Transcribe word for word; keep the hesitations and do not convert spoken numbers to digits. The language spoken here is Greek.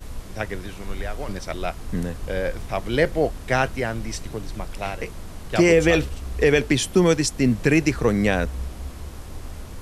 θα κερδίζουν όλοι οι αγώνες, αλλά ναι. ε, θα βλέπω κάτι αντίστοιχο της McLaren. Και, και ευελ, ευελπιστούμε ότι στην τρίτη χρονιά